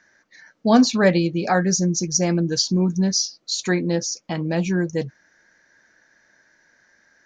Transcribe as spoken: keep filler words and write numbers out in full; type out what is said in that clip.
Once ready, the artisans examine the smoothness, straightness, and measure the